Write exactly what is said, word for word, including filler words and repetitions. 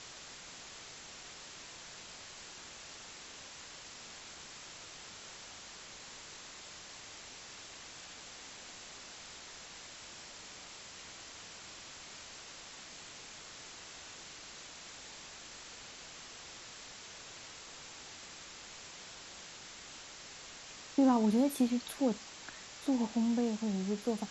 对吧？我觉得其实做做烘焙或者是做饭。